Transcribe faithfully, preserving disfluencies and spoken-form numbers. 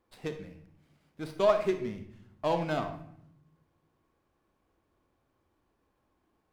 hit me. This thought hit me. Oh no.